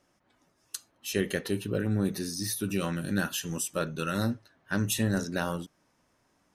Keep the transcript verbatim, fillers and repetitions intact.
شرکت‌هایی که برای محیط زیست و جامعه نقش مثبت دارن همچنین از لحاظ